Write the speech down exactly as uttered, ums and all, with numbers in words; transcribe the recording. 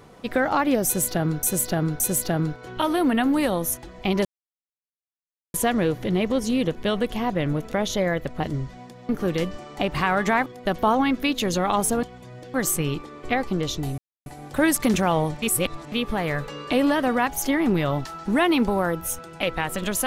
speaker audio system, system, system, aluminum wheels, and a sunroof enables you to fill the cabin with fresh air at the button. Included, a power driver. The following features are also a power seat, air conditioning, cruise control, C D player, a leather-wrapped steering wheel, running boards, a passenger side